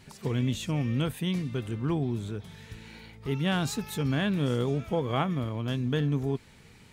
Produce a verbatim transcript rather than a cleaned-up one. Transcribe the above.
pour l'émission Nothing But The Blues. Eh bien, cette semaine, euh, au programme, on a une belle nouveauté.